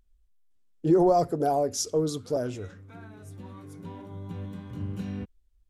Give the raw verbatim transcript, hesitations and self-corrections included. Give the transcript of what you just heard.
You're welcome, Alex. Always a pleasure.